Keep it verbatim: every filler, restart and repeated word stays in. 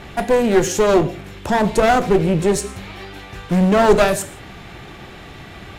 happy, you're so pumped up, but you just, you know that's